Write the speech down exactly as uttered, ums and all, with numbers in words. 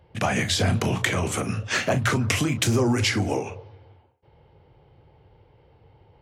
by example, Kelvin, and complete the ritual.